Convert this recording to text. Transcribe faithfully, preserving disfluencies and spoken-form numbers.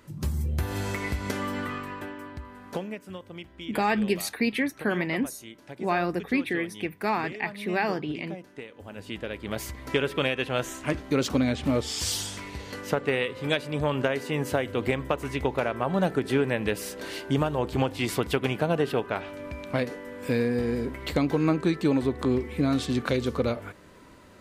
God gives creatures permanence, while the creatures give God actuality. And よろしくお願いいたします。はい、よろしくお願いします。さて、東日本大震災と原発事故から間もなくじゅうねんです。今のお気持ち、率直にいかがでしょうか。はい、えー、帰還困難区域を除く避難指示解除から